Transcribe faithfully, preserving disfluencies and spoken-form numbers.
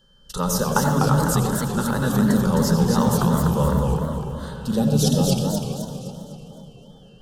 Straße einundachtzig nach einer Winterpause wieder aufgenommen worden. Die Landesstraße